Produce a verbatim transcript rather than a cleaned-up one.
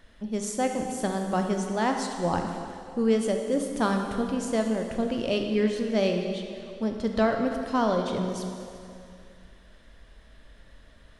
his second son by his last wife, who is at this time twenty-seven or twenty-eight years of age, went to Dartmouth College in the